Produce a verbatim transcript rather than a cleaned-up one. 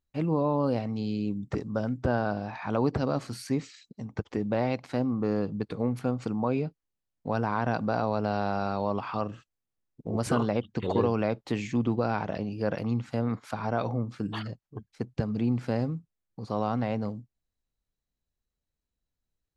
حلو اه، يعني بتبقى انت حلاوتها بقى في الصيف، انت بتبقى قاعد فاهم، ب- بتعوم فاهم في المية، ولا عرق بقى ولا ولا حر. ومثلا صح لعبت الكورة كلام. ولعبت الجودو بقى، عرقانين غرقانين فاهم في عرقهم في ال... في التمرين فاهم، وطلعان عينهم.